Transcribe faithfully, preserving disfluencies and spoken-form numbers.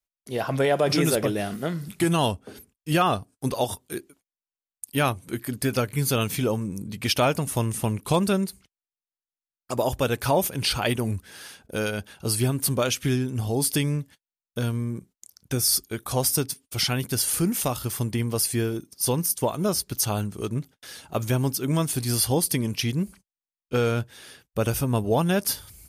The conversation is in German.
Ja, haben wir ja bei Gesa gelernt, ne? Genau. Ja, und auch, äh, ja, da ging es ja dann viel um die Gestaltung von von Content, aber auch bei der Kaufentscheidung. Äh, also wir haben zum Beispiel ein Hosting, ähm, das kostet wahrscheinlich das Fünffache von dem, was wir sonst woanders bezahlen würden. Aber wir haben uns irgendwann für dieses Hosting entschieden, äh, bei der Firma Warnet.